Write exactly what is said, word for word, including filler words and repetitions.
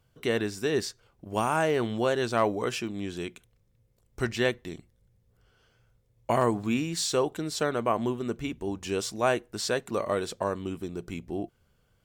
look at is this: why and what is our worship music projecting? Are we so concerned about moving the people, just like the secular artists are moving the people?